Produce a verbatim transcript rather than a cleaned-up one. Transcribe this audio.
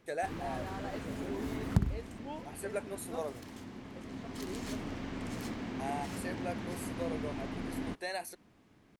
لا لا لا اسمه اسمه احسب لك نص درجه. احسب لك نص درجه. هتقول اسمه التاني احسب